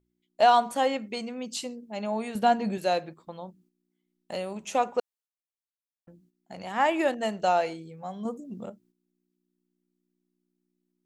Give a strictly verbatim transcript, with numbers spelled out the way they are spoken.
E, Antalya benim için hani o yüzden de güzel bir konum. Hani uçakla hani her yönden daha iyiyim, anladın mı?